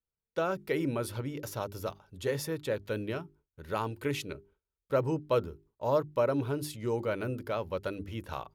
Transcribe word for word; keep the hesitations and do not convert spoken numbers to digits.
تا کئی مذہبی اساتذہ جیسے چیتنیا، رام کرشن، پربھوپد اور پرمہنس یوگانند کا وطن بھی تھا۔